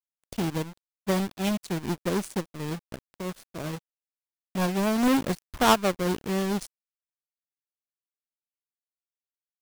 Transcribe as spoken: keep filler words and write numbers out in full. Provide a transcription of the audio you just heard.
Stephen then answered evasively, but forcefully. "My warning is probably irresistible.